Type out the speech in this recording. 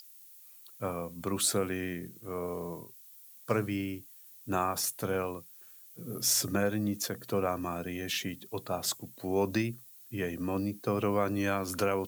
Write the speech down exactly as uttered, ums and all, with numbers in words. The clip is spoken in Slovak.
v Bruseli prvý nástrel smernice, ktorá má riešiť otázku pôdy, jej monitorovania, zdravotného